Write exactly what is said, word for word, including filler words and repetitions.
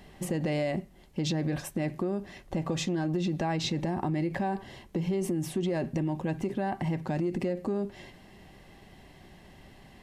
Sedeye hejayê xistine ku tekoşîna dijî Daişê de Amerîka bi Hêzên Sûriya Demokratîk re hevkariyê dike ku